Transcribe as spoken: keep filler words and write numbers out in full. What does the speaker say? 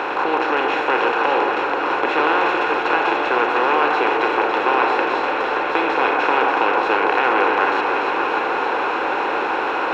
quarter-inch threaded hole, which allows you to attach it to a variety of different devices, things like tripods and aerial masters.